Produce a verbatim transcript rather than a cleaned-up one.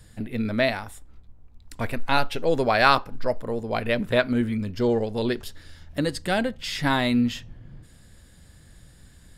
and in the mouth, I can arch it all the way up and drop it all the way down without moving the jaw or the lips. And it's going to change